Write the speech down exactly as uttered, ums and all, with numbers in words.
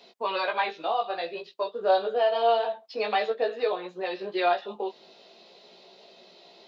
quando eu era mais nova, né, vinte e poucos anos, era... tinha mais ocasiões, né? Hoje em dia eu acho um pouco